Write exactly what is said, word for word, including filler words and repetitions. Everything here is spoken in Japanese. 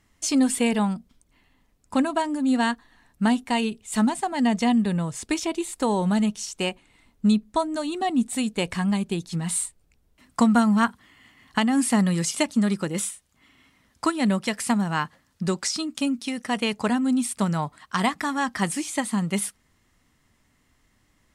私の正論。この番組は毎回さまざまなジャンルのスペシャリストをお招きして日本の今について考えていきます。こんばんは。アナウンサーの吉崎紀子です。今夜のお客様は独身研究家でコラムニストの荒川和久さんです。